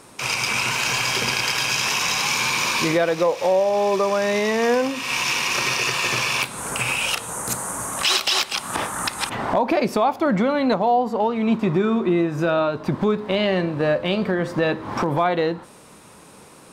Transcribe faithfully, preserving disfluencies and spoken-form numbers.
You got to go all the way in. Okay, so after drilling the holes, all you need to do is uh, to put in the anchors that provided